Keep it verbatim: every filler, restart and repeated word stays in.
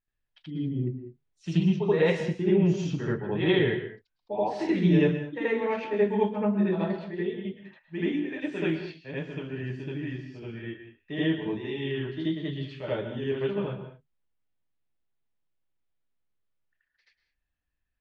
que se a gente pudesse ter um superpoder, qual seria? E aí eu acho que ele levou para um debate bem, bem interessante, né? Sobre, sobre isso, sobre ter poder, o que, que a gente faria. Pode falar.